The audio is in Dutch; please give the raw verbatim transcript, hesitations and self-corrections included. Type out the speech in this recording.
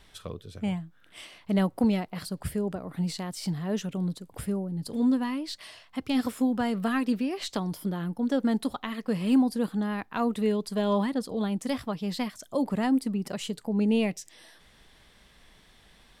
geschoten, zeg maar. Ja. En nou kom je echt ook veel bij organisaties in huis, waaronder natuurlijk ook veel in het onderwijs. Heb jij een gevoel bij waar die weerstand vandaan komt? Dat men toch eigenlijk weer helemaal terug naar oud wil, terwijl hè, dat online terecht, wat jij zegt, ook ruimte biedt als je het combineert.